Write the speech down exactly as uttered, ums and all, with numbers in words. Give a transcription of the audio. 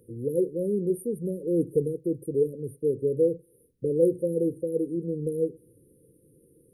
light rain. This is not really connected to the atmospheric river, but late Friday, Friday evening, night,